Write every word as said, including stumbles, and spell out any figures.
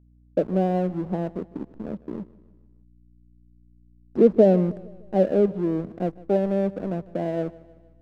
but now you have received mercy. Dear friends, I urge you, as foreigners and exiles,